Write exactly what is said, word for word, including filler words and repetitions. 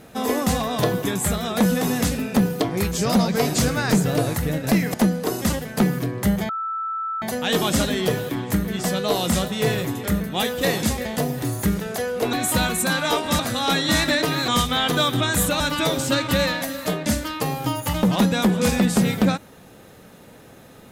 ای ماشاءالله ایشالا آزادیه مایکل من سرسرم و خاین نامرد و فساد و شکل آدم فروشی